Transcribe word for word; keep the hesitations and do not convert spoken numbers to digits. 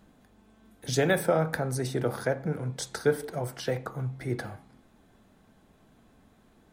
Jennifer kann sich jedoch retten und trifft auf Jack und Peter.